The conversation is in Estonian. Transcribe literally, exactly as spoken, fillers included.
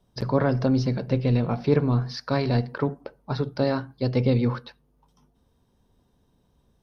korraldamisega tegeleva firma Skylight Group asutaja ja tegevjuht.